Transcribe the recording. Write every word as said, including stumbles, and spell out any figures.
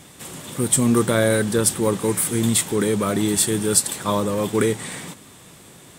প্রচণ্ড tired, just workout finish করে বাড়ি এসে জাস্ট খাওয়া দাওয়া করে